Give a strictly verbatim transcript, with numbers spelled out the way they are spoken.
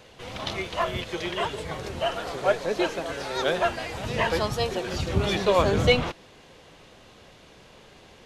Il te réveille. Ouais, c'est ça. Ouais. cent cinq, ça fait cent cinq.